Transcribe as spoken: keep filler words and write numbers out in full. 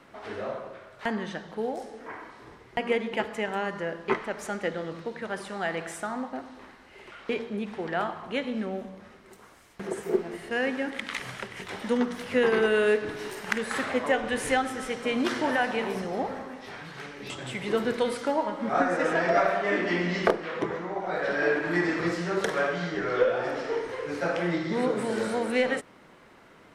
Anne Jacot. Magali Carterade, est absente, elle donne procuration à Alexandre. Et Nicolas Guérino. C'est la feuille. Donc, euh, le secrétaire de séance, c'était Nicolas Guérino. Tu lui donnes ton score? Ah, c'est ça. Elle a fini avec Émilie bonjour. Elle voulait des précisions sur la vie euh, de cet après-midi. Vous, vous, vous verrez.